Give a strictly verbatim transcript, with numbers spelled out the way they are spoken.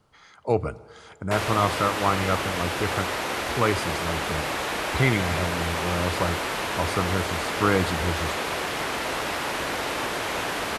open. And that's when I'll start winding up in like different places, like the painting I had made, where I was like, all of a sudden there's this bridge and there's this